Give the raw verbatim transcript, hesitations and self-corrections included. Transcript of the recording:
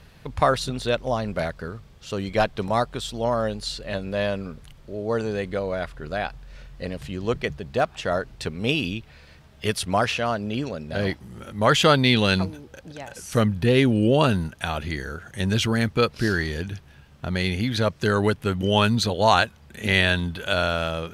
Parsons at linebacker. So you got DeMarcus Lawrence, and then well, where do they go after that? And if you look at the depth chart, to me, it's Marshawn Kneeland now. Hey, Marshawn Kneeland, um, yes. from day one out here in this ramp-up period, I mean, he was up there with the ones a lot, and uh,